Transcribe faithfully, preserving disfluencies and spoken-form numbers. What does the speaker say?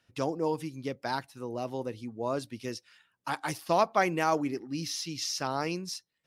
Don't know if he can get back to the level that he was, because I, I thought by now we'd at least see signs